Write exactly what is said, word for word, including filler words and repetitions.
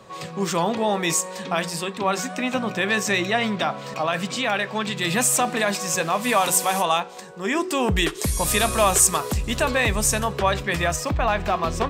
o João Gomes, às dezoito horas e trinta no T V Z. E ainda a live diária com o D J G Sample às dezenove horas vai rolar no YouTube. Confira a próxima. E também você não pode perder a super live da Amazon